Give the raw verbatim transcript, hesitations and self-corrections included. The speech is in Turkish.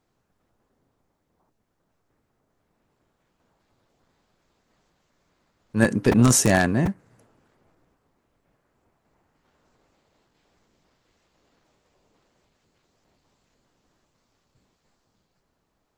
Ne, pe- nasıl yani?